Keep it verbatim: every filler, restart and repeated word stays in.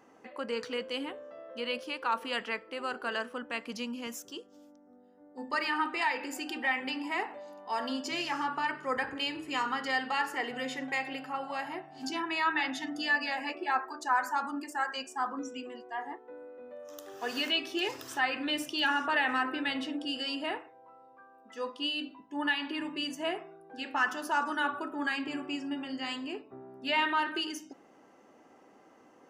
को देख लेते हैं। ये देखिए काफ़ी अट्रैक्टिव और कलरफुल पैकेजिंग है इसकी। ऊपर यहाँ पे आईटीसी की ब्रांडिंग है और नीचे यहाँ पर product name Fiama gel bar celebration pack लिखा हुआ है। नीचे हमें यहाँ मेंशन किया गया है कि आपको चार साबुन के साथ एक साबुन फ्री मिलता है। और ये देखिए साइड में इसकी यहाँ पर एमआरपी मेंशन की गई है जो कि टू नाइन्टी रुपीज है। ये पांचों साबुन आपको टू नाइन्टी रुपीज में मिल जाएंगे। ये एमआरपी इस